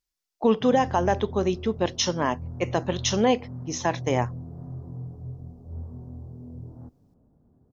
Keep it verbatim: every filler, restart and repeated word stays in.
Kulturak aldatuko ditu pertsonak, eta pertsonek gizartea.